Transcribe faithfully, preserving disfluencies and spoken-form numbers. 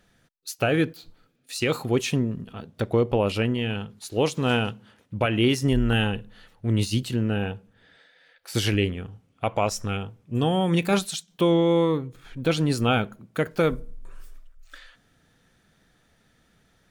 ставит всех в очень такое положение сложное, болезненное, унизительное, к сожалению, опасное. Но мне кажется, что даже не знаю, как-то